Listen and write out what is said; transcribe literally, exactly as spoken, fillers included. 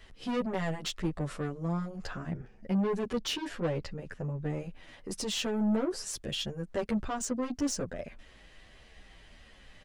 He had managed people for a long time and knew that the chief way to make them obey is to show no suspicion that they can possibly disobey.